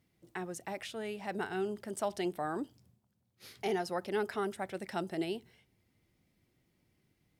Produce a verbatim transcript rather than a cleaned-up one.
I was actually had my own consulting firm, and I was working on a contract with a company.